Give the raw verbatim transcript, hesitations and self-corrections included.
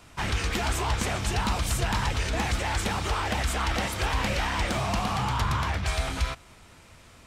Cause what you don't say is there's no blood inside this being.